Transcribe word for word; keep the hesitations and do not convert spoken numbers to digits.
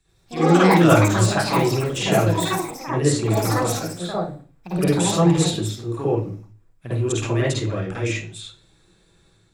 You remained alone, spectating at shadows and listening to the prospects. But it was some distance to the cordon, and he was tormented by impatience.